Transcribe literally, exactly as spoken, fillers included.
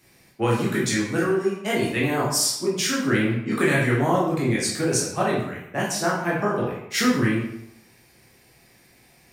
Well, you could do literally anything else. With TruGreen, you could have your lawn looking as good as a putting green. That's not hyperbole. TruGreen